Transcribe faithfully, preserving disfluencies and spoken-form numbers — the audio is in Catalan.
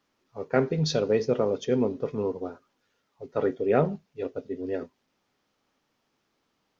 El càmping serveix de relació amb l'entorn urbà, el territorial i el patrimonial.